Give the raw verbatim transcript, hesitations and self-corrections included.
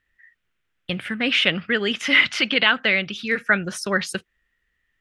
information really to, to get out there and to hear from the source of